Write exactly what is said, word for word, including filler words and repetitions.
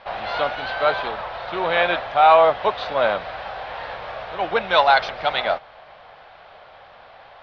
He's something special. Two-handed power hook slam. Little windmill action coming up.